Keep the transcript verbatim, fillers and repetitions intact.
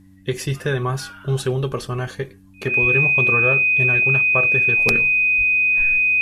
Existe además un segundo personaje que podremos controlar en algunas partes del juego.